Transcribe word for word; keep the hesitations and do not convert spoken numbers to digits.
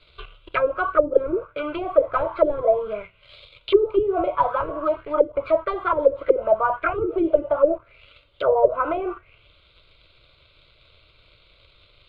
का programme India सरकार चला रही है, क्योंकि हमें आजाद हुए पूरे पचहत्तर साल हो चुके हैं। मैं बहुत प्राउड फील करता हूँ। तो हमें